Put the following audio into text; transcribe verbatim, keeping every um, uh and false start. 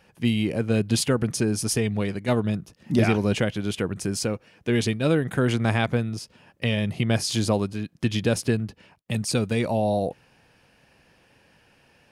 the uh, the disturbances the same way the government yeah. is able to attract the disturbances. So there is another incursion that happens, and he messages all the Digidestined, and so they all